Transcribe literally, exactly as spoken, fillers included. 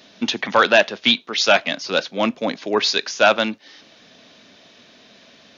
to convert that to feet per second. So that's one point four six seven.